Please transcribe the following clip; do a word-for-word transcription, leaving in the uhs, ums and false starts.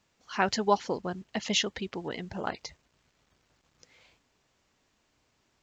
how to waffle when official people were impolite.